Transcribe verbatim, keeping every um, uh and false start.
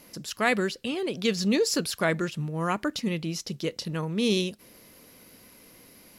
subscribers, and it gives new subscribers more opportunities to get to know me.